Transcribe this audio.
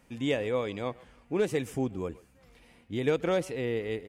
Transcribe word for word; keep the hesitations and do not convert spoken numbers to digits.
el día de hoy, ¿no? Uno es el fútbol y el otro es eh,